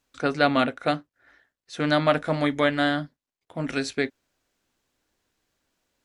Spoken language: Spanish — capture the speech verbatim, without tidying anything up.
buscas la marca. Es una marca muy buena con respecto.